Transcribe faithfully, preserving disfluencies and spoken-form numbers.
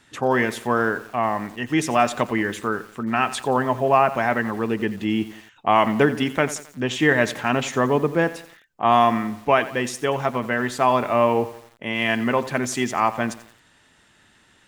notorious for, um, at least the last couple of years, for for not scoring a whole lot, but having a really good D. Um, their defense this year has kind of struggled a bit, um, but they still have a very solid O, and Middle Tennessee's offense